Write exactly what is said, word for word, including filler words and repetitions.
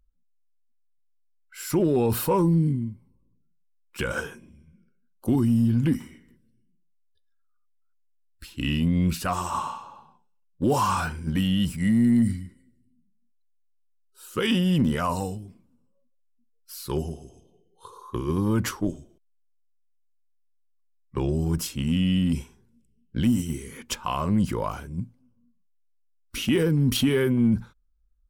朔风枕归律，平沙万里余。飞鸟宿何处？芦旗猎长远，翩翩